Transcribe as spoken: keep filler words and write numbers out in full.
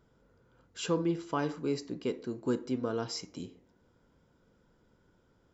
Show Me five ways to get to Guatemala City